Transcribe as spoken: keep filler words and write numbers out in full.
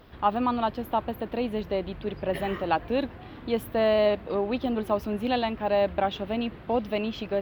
Avem anul acesta peste treizeci de edituri prezente la târg. Este weekendul sau sunt zilele în care brașovenii pot veni și